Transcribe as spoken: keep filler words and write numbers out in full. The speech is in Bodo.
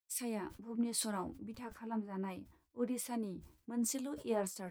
शाहया भुबनेश्वराव बिथा खालामजानाय ओडिशानि मोनसेल' एयार चार्टार